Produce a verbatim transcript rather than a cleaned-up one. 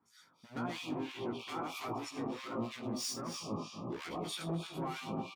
na igreja para fazer essa missão, eu acho que isso é muito válido.